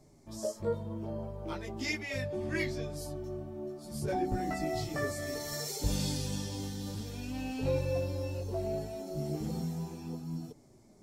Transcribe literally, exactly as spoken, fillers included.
And they give you reasons to celebrate in Jesus' name.